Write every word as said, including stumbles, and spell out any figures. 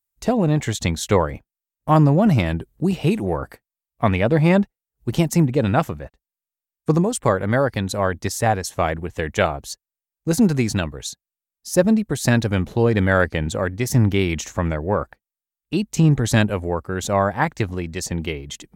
tell an interesting story. On the one hand, we hate work. On the other hand, we can't seem to get enough of it. For the most part, Americans are dissatisfied with their jobs. Listen to these numbers. seventy percent of employed Americans are disengaged from their work. eighteen percent of workers are actively disengaged,